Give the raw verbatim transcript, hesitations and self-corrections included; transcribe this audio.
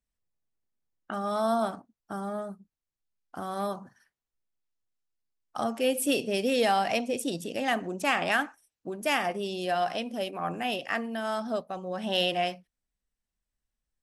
ờ ờ ờ Ok chị, thế thì ờ, em sẽ chỉ chị cách làm bún chả nhá. Bún chả thì ờ, em thấy món này ăn ờ, hợp vào mùa hè này.